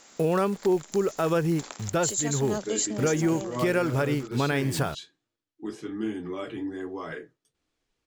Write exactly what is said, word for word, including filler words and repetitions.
ओणमको कुल अवधि दस दिन हो र यो केरलभरि मनाइन्छ।